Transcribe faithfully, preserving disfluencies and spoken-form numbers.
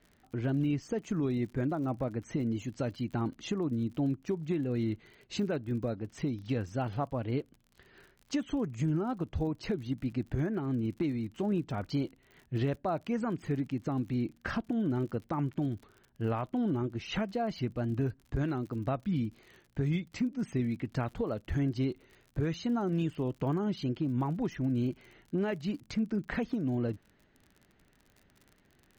Ramni Sachuloi Penda Ngapa Gatse Nishu Tsachi Tam Shilo Ni Tom Chobje Loi Shinda Dumba Gatse Yaza Lapare Jitso Junla Gato Chebji Piki Penang Ni Pewi Zongi Tapje Repa Kezam Tsiriki Zambi Katong Nang Tamtong Latong Nang Shaja Shepande Penang Babi Pehi Tintu Sewi Tatola Tunje Peshinang Niso Donang Shinki Mambo Shuni Ngaji Tintu Kahinola